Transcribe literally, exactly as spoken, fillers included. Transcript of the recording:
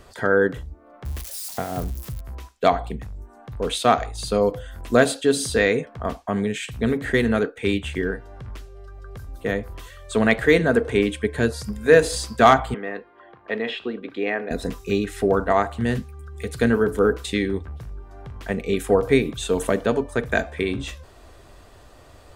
card um, document or size. So let's just say uh, I'm going to I'm going to create another page here. Okay, so when I create another page, because this document initially began as an A four document, it's going to revert to an A four page. So if I double click that page,